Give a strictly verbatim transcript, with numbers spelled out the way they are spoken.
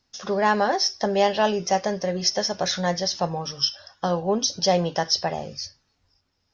programes també han realitzat entrevistes a personatges famosos, alguns ja imitats per ells.